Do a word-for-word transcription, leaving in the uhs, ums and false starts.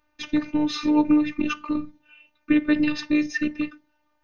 Усмехнулся злобная усмешка, приподняв свои цепи.